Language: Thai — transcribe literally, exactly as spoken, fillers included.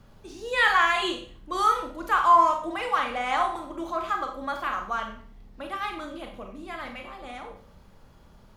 เฮียอะไรมึงกูจะออกกูไม่ไหวแล้วมึงดูเขาทำกับกูมาสามวันไม่ได้มึงเหตุผลพี่อะไรไม่ได้แล้ว